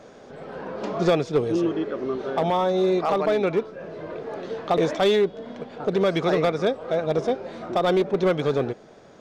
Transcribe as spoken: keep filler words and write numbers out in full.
পূজা অনুষ্ঠিত হৈ আছে আমাৰ এই কালপানী নদীত কালি স্থায়ী প্ৰতিমা বিসৰ্জন ঘাট আছে ঘাট আছে তাত আমি প্ৰতিমা বিসৰ্জন দিম